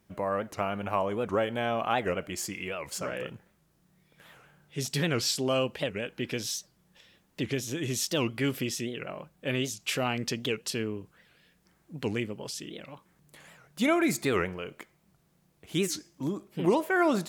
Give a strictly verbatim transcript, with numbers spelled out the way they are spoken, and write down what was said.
borrowed time in Hollywood. Right now, I gotta be C E O of something. Right. He's doing a slow pivot because because he's still goofy C E O, and he's trying to get to believable C E O. Do you know what he's doing, Luke? He's Will Ferrell is